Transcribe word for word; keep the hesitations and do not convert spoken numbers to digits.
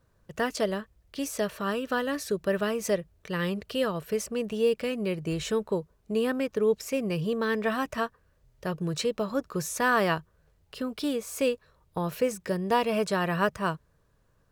पता चला कि सफाई वाला सुपरवाइज़र क्लाइंट के ऑफिस में दिए गए निर्देशों को नियमित रूप से नहीं मान रहा था तब मुझे बहुत गुस्सा आया, क्योंकि इससे ऑफिस गंदा रह जा रहा था।